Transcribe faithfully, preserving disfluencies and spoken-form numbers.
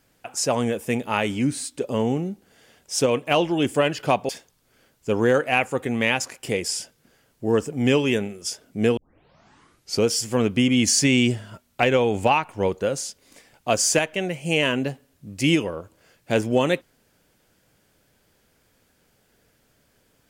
selling that thing I used to own. So an elderly French couple, the rare African mask case, worth millions, millions. So this is from the B B C. Ido Vok wrote this. A second-hand dealer has won a